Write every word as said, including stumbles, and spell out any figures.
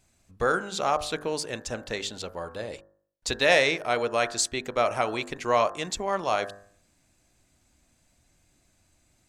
Burdens, obstacles, and temptations of our day. Today, I would like to speak about how we can draw into our lives